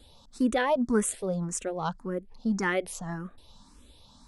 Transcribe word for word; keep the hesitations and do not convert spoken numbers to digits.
He died blissfully, Mister Lockwood. He died so.